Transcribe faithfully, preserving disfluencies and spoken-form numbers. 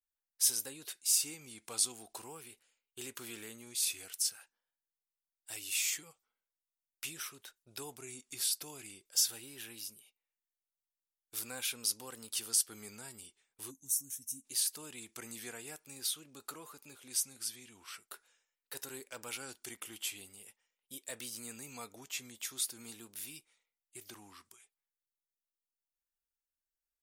создают семьи по зову крови или по велению сердца. А еще пишут добрые истории о своей жизни. В нашем сборнике воспоминаний вы услышите истории про невероятные судьбы крохотных лесных зверюшек, которые обожают приключения и объединены могучими чувствами любви и дружбы.